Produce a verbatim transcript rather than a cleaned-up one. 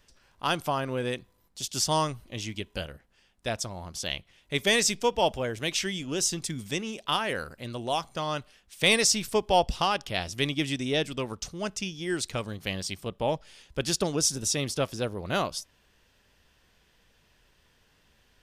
I'm fine with it, just as long as you get better. That's all I'm saying. Hey, fantasy football players, make sure you listen to Vinny Iyer in the Locked On Fantasy Football Podcast. Vinny gives you the edge with over twenty years covering fantasy football, but just don't listen to the same stuff as everyone else.